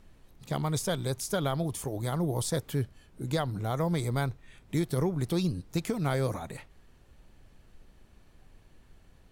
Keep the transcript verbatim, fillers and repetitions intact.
kan man istället ställa motfrågan oavsett hur, hur gamla de är, men det är ju inte roligt att inte kunna göra det.